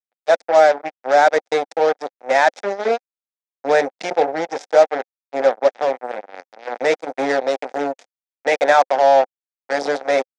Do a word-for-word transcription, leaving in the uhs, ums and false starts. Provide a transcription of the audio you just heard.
That's why we gravitate towards it naturally when people rediscover, you know, what home brewing is. You know, making beer, making hooch, making alcohol. Rizzers make